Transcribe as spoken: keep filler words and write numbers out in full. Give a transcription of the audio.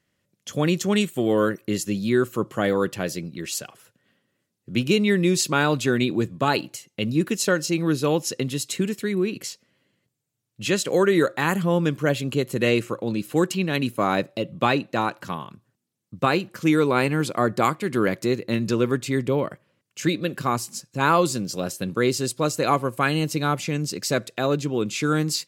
twenty twenty-four is the year for prioritizing yourself. Begin your new smile journey with Byte, and you could start seeing results in just two to three weeks. Just order your at-home impression kit today for only fourteen ninety-five at byte dot com. Byte clear liners are doctor-directed and delivered to your door. Treatment costs thousands less than braces, plus they offer financing options, accept eligible insurance,